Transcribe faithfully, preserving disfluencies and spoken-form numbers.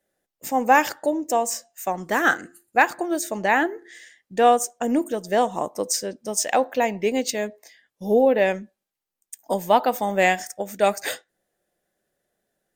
van waar komt dat vandaan? Waar komt het vandaan dat Anouk dat wel had? Dat ze, dat ze elk klein dingetje hoorde of wakker van werd of dacht,